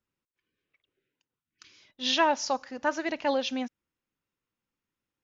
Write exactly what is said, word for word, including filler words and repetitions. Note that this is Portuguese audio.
Já, só que estás a ver aquelas mensagens.